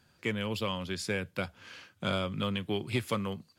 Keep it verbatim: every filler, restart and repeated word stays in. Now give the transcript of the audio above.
kenen osa on siis se, että ää, ne on niin kuin hiffannut